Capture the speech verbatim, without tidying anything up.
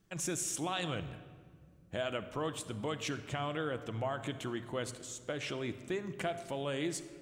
Francis Slyman had approached the butcher counter at the market to request specially thin-cut fillets